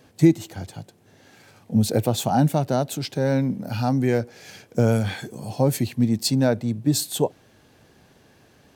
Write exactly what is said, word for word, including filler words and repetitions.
Tätigkeit hat. Um es etwas vereinfacht darzustellen, haben wir äh, häufig Mediziner, die bis zur